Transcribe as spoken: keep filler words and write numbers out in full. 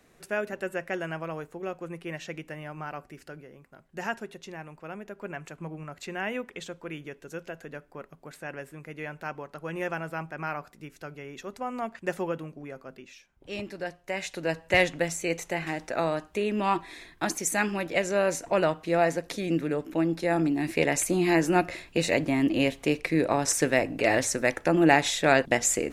Fel, hogy hát ezzel kellene valahogy foglalkozni, kéne segíteni a már aktív tagjainknak. De hát, hogyha csinálunk valamit, akkor nem csak magunknak csináljuk, és akkor így jött az ötlet, hogy akkor, akkor szervezzünk egy olyan tábort, ahol nyilván az Ampe már aktív tagjai is ott vannak, de fogadunk újakat is. Én tudat, test, tudat, testbeszéd tehát a téma. Azt hiszem, hogy ez az alapja, ez a kiinduló pontja mindenféle színháznak, és egyenértékű a szöveggel, szövegtanulással beszéd.